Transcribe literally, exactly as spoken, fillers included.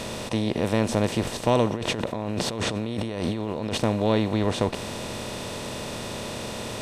the events, and if you've followed Richard on social media, you will understand why we were so